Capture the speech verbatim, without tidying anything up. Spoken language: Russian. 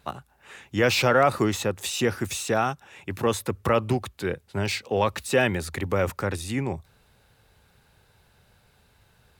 Я шарахаюсь от всех и вся, и просто продукты, знаешь, локтями сгребаю в корзину.